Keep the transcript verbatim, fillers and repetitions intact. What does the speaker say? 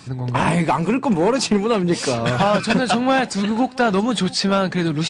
건가요? 아, 이거 안 그럴 건 뭐하러 질문합니까? 아, 저는 정말 두 곡 다 너무 좋지만 그래도 루시